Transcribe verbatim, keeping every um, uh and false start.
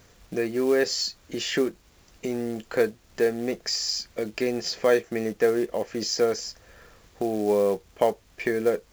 the U S issued indictments against five military officers who were popular